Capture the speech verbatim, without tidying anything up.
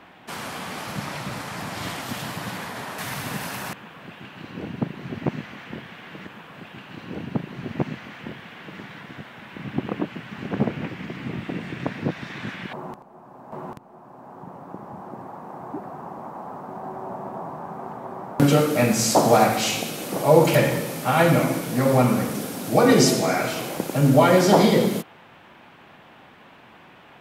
And splash. Okay, I know, you're wondering, what is Splash and why is it here?